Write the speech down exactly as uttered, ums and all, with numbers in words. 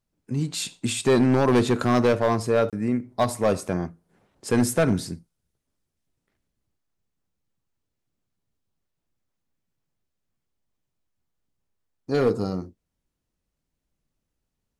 Hiç işte Norveç'e, Kanada'ya falan seyahat edeyim asla istemem. Sen ister misin? Evet abi.